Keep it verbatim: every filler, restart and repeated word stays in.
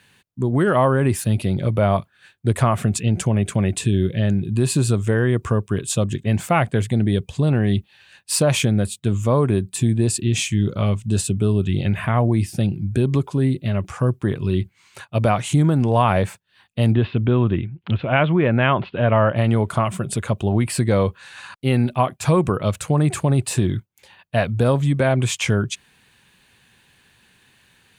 But we're already thinking about the conference in twenty twenty-two, and this is a very appropriate subject. In fact, there's going to be a plenary session that's devoted to this issue of disability and how we think biblically and appropriately about human life and disability. So as we announced at our annual conference a couple of weeks ago, in October of twenty twenty-two at Bellevue Baptist Church,